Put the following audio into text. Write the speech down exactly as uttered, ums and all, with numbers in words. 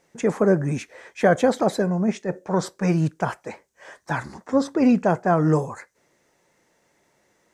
ce fără griji. Și aceasta se numește prosperitate. Dar nu prosperitatea lor,